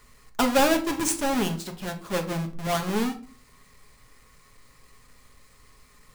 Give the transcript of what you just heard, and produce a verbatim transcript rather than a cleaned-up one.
A relic of the Stone Age, declared Corwin warmly.